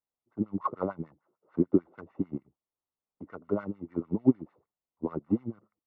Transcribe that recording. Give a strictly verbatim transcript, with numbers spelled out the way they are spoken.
в храме Святой Софии. И когда они вернулись, Владимир